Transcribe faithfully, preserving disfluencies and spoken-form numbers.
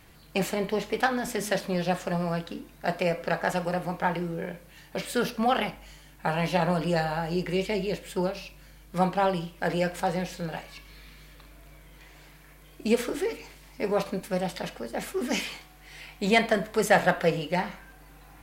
em frente ao hospital, não sei se as senhoras já foram aqui, até por acaso agora vão para ali as pessoas que morrem, arranjaram ali a igreja e as pessoas vão para ali, ali é que fazem os funerais. E eu fui ver, eu gosto muito de ver estas coisas, fui ver. E então depois a rapariga,